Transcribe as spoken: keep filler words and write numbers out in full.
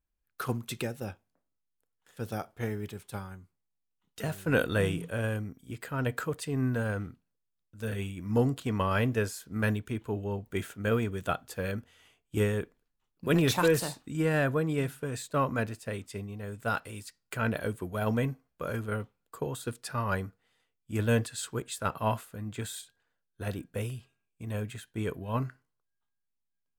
come together for that period of time. Definitely. Um, you're kind of cutting um, the monkey mind, as many people will be familiar with that term. You, when the you chatter. first, yeah, when you first start meditating, you know, that is kind of overwhelming. But over a course of time, you learn to switch that off and just let it be. You know, just be at one.